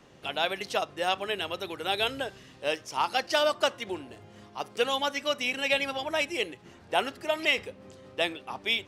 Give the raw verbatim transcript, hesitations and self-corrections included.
කඩාවැටිච්ච අධ්‍යාපනය නැවත ගොඩනගන්න සාකච්ඡාවක්වත් තිබුණේ නැහැ. අත්නෝමතිකව තීරණ ගැනීම පමණයි තියෙන්නේ. දැනුත් කරන්නේ ඒක. දැන් අපි